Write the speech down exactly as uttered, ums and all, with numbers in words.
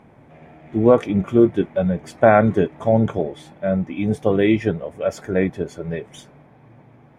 The work included an expanded concourse and the installation of escalators and lifts.